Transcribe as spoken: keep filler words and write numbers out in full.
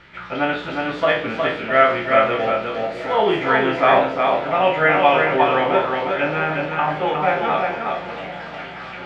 And then it's, and then it's siphoned, it's a gravity fed that will, that will slowly drain this out, and I'll drain about a quarter of it, and then I'll fill it back up.